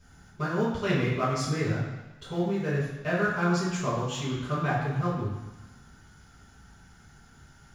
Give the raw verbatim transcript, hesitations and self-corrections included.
My old playmate Bobby Smeda told me that if ever I was in trouble, she would come back and help me.